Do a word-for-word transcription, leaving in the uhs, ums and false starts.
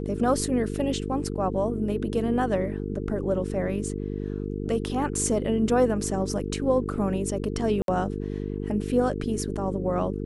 They've no sooner finished one squabble than they begin another, the pert little fairies. They can't sit and enjoy themselves like two old cronies I could tell you of, and feel at peace with all the world.